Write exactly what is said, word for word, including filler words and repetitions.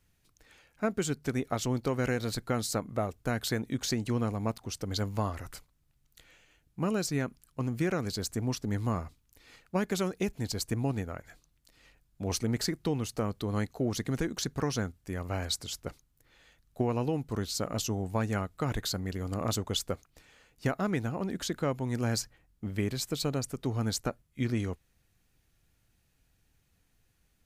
Hän pysytteli asuintovereidensa kanssa välttääkseen yksin junalla matkustamisen vaarat. Malesia on virallisesti muslimimaa, vaikka se on etnisesti moninainen. Muslimiksi tunnustautuu noin kuusikymmentäyksi prosenttia väestöstä. Kuala Lumpurissa asuu vajaa kahdeksan miljoonaa asukasta, ja Amina on yksi kaupungin lähes viisisataa tuhatta yliopistoa.